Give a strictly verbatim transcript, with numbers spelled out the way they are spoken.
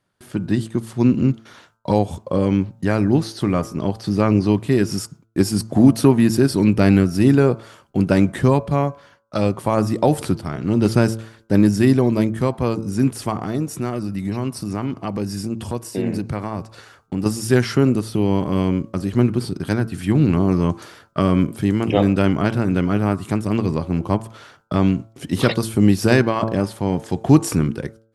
für dich gefunden, auch ähm, ja loszulassen, auch zu sagen, so, okay, es ist, es ist gut so, wie es ist und deine Seele und dein Körper äh, quasi aufzuteilen. Ne? Das heißt, deine Seele und dein Körper sind zwar eins, ne, also die gehören zusammen, aber sie sind trotzdem Mhm. separat. Und das ist sehr schön, dass du, ähm, also ich meine, du bist relativ jung, ne? Also ähm, für jemanden in Ja. deinem Alter, in deinem Alter hatte ich ganz andere Sachen im Kopf. Ähm, ich habe das für mich selber erst vor, vor kurzem entdeckt.